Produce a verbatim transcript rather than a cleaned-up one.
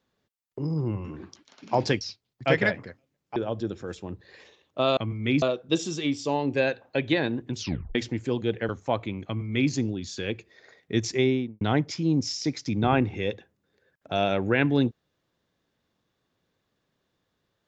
Mm, I'll take. Okay. It? Okay. I'll do the first one. Uh, Amazing. Uh, this is a song that, again, makes me feel good ever fucking amazingly sick. It's a nineteen sixty-nine hit. Uh, Rambling